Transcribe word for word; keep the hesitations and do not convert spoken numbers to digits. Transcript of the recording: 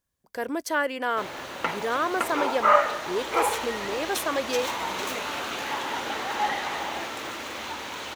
कर्मचारिणां विरामसमयम् एकस्मिन्नेव समये